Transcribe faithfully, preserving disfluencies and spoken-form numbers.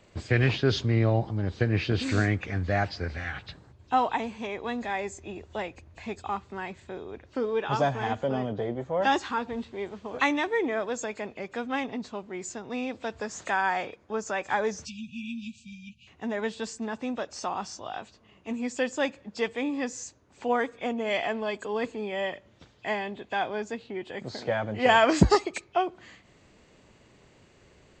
Finish this meal, I'm gonna finish this drink, and that's that. Oh, I hate when guys eat, like, pick off my food. Food off my food. Has that happened on a date before? That's happened to me before. I never knew it was, like, an ick of mine until recently, but this guy was like, I was eating my food, and there was just nothing but sauce left. And he starts, like, dipping his fork in it and, like, licking it, and that was a huge ick for me. Scavenger. Yeah, I was like, oh.